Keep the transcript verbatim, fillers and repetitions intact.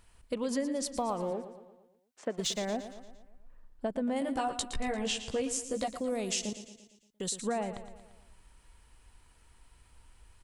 "It was in this bottle," said the sheriff, "that the men about to perish placed the declaration just read."